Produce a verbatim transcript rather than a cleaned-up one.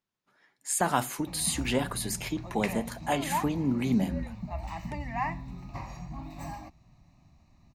Sarah Foot suggère que ce script pourrait être Ælfwine lui-même.